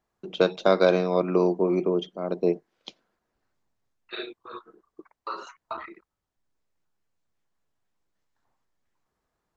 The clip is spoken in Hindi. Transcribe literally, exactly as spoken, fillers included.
कुछ अच्छा करें और लोगों को भी रोजगार दें।